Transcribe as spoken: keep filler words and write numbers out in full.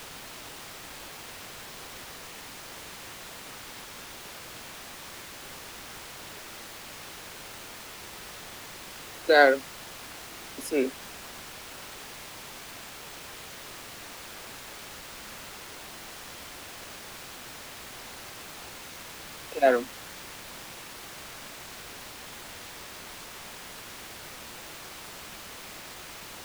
Claro, sí, claro,